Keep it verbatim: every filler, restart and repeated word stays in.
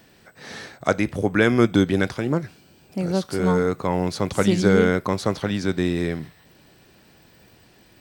à des problèmes de bien-être animal. Exactement. Parce que quand on centralise, quand on centralise des,